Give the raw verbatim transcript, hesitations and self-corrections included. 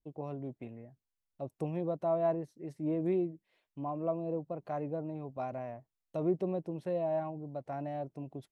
Alcohol भी P लिया। अब तुम ही बताओ यार, इस इस ये भी मामला मेरे ऊपर कारीगर नहीं हो पा रहा है। तभी तो मैं तुमसे आया हूँ कि बताने यार, तुम कुछ